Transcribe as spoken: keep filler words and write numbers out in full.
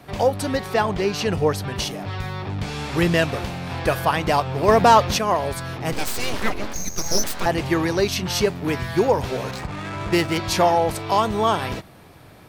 Ultimate Foundation Horsemanship. Remember, to find out more about Charles and to see how you can get the most out of your relationship with your horse, visit Charles online